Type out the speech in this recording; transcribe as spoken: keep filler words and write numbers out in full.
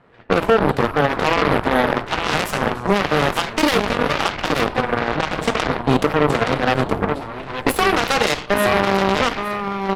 いいところがあると思います。で、その中で、